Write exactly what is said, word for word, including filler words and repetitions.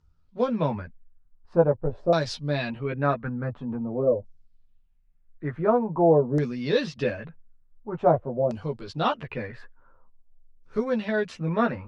"One moment," said a precise man who had not been mentioned in the will. "If young Gore really is dead, which I for one hope is not the case, who inherits the money?"